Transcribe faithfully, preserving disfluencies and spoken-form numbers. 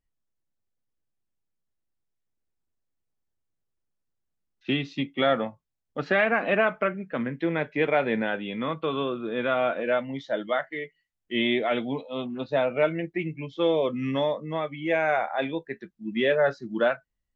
Sí, sí, claro. O sea, era, era prácticamente una tierra de nadie, ¿no? Todo era, era muy salvaje. Eh, algún- o sea, realmente incluso no, no había algo que te pudiera asegurar